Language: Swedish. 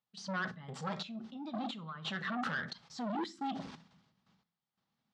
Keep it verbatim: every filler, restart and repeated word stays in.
Smart beds let you individualize your comfort, so you sleep